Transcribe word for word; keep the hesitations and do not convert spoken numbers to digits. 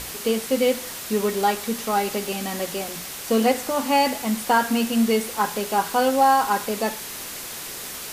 tasted it, you would like to try it again and again. So let's go ahead and start making this atte ka halwa, atte ka